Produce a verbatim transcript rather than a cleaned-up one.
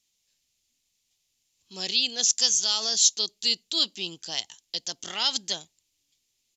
марина сказала что ты тупенькая это правда